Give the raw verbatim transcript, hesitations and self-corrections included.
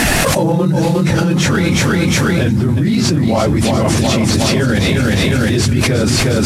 own country. And the reason why we threw off the chains of tyranny is because